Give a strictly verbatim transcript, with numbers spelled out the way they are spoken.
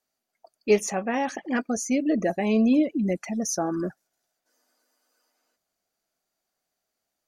Il s'avère impossible de réunir une telle somme.